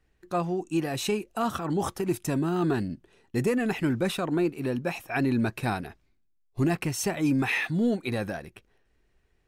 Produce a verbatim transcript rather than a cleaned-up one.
إلى شيء آخر مختلف تماما. لدينا نحن البشر ميل إلى البحث عن المكانة، هناك سعي محموم إلى ذلك.